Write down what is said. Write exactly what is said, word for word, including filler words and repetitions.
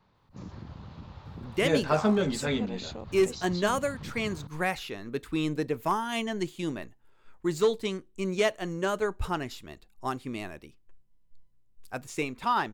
demigods is another transgression between the divine and the human, resulting in yet another punishment on humanity. At the same time,